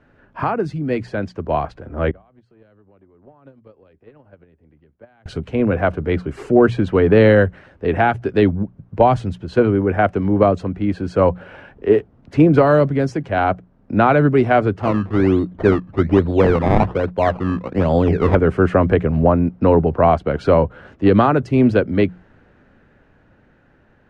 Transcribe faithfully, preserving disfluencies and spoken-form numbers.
How does he make sense to Boston? Like, obviously everybody would want him, but like they don't have anything to give back. So Kane would have to basically force his way there. They'd have to, they Boston specifically would have to move out some pieces. So it, teams are up against the cap. Not everybody has a ton to, to, to give away an offense. Boston, you know, only have their first round pick and one notable prospect. So the amount of teams that make